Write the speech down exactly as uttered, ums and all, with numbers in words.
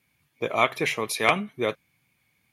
Der Arktische Ozean wird